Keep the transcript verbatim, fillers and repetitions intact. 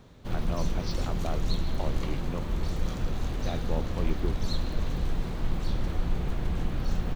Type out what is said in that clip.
حنا پس عنبر آیه نه در باب‌های دو